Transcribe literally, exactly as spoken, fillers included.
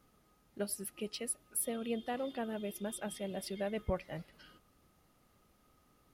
Los sketches se orientaron cada vez más hacia la ciudad de Portland.